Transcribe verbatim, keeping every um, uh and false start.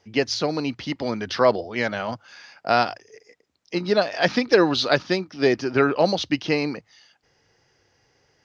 gets so many people into trouble, you know. Uh, and, you know, I think there was, I think that there almost became